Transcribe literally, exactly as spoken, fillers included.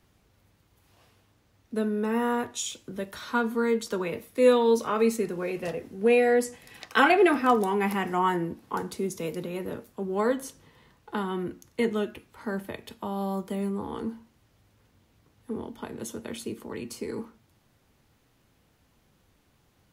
The match, the coverage, the way it feels, obviously the way that it wears. I don't even know how long I had it on on Tuesday, the day of the awards. Um, it looked perfect all day long. And we'll apply this with our C forty-two.